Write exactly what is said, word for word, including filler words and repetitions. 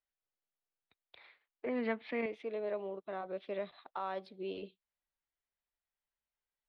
फिर जब से इसीलिए मेरा मूड खराब है फिर आज भी।